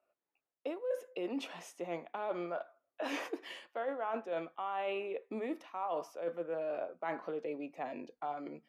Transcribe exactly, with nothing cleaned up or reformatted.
It was interesting. Um, very random. I moved house over the bank holiday weekend. Um,